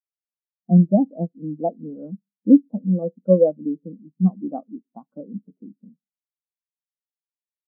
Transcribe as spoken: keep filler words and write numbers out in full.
And just as in Black Mirror, this technological revolution is not without its darker implications.